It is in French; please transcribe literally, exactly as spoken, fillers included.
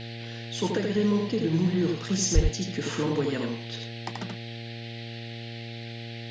sont agrémentés de moulures prismatiques flamboyantes.